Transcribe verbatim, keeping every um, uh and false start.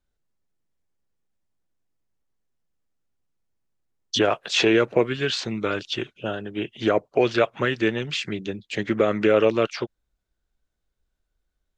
Ya şey yapabilirsin belki, yani bir yapboz yapmayı denemiş miydin? Çünkü ben bir aralar çok